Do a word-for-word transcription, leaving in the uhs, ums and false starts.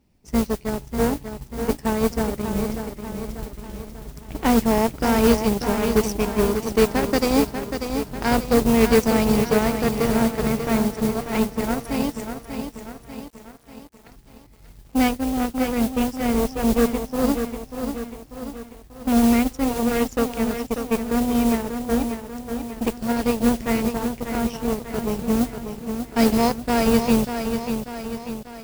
दिखाई जा रही है। I hope guys enjoy this video. देखा करें आप लोग मेरे डिजाइन एंजॉय करते रहा करें फ्रेंड्स। मैं painting some beautiful moments and words okay में मैं आपको दिखा रही हूँ फ्रेंड्स, आपके पास शेयर कर रही हूँ। I hope guys